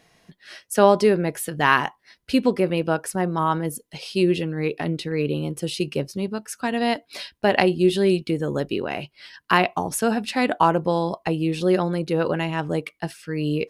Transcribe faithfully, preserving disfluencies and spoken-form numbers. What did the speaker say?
So I'll do a mix of that. People give me books. My mom is huge in re- into reading, and so she gives me books quite a bit, but I usually do the Libby way. I also have tried Audible. I usually only do it when I have like a free